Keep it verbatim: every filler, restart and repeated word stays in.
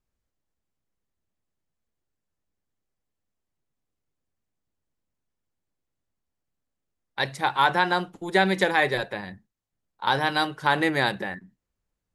अच्छा, आधा नाम पूजा में चढ़ाया जाता है, आधा नाम खाने में आता है।